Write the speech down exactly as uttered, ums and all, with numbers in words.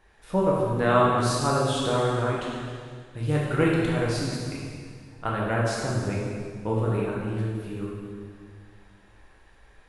Falling down in the silent starry night, a yet greater terror seized me, and I ran stumbling over the uneven view.